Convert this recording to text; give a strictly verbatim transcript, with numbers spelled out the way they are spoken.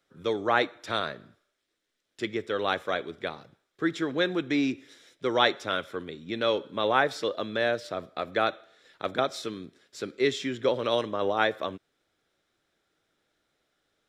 the right time to get their life right with God. Preacher, when would be the right time for me? You know, my life's a mess. I've, I've got, I've got some, some issues going on in my life. I'm